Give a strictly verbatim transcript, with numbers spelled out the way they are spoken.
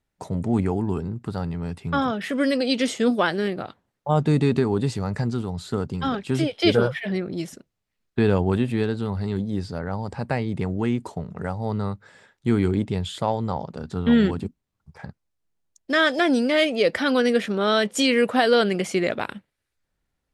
恐怖游轮，不知道你有没有听过？哦，是不是那个一直循环的那个？啊，对对对，我就喜欢看这种设定的，啊，就是这这觉得，种是很有意思。对的，我就觉得这种很有意思啊，然后它带一点微恐，然后呢又有一点烧脑的这种，我嗯，就看。那那你应该也看过那个什么《忌日快乐》那个系列吧？